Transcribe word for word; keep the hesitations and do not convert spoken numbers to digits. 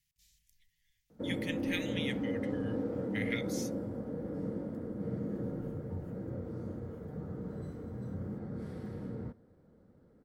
You can tell me about her, perhaps.